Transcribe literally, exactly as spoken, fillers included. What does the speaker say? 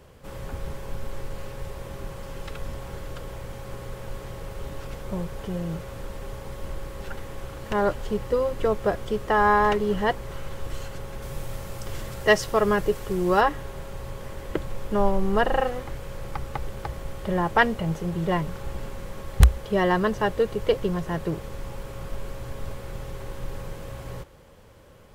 Oke, kalau gitu coba kita lihat tes formatif dua nomor delapan dan sembilan di halaman satu titik lima puluh satu.